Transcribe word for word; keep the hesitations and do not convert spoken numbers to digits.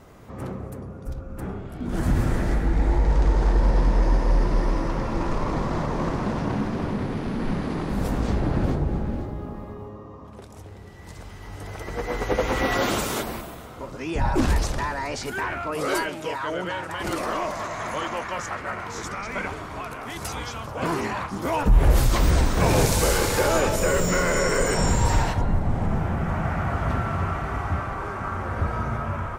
Podría aplastar a ese Tarco igual que a una rana. Oigo cosas raras. Espera. ¡Obedéceme!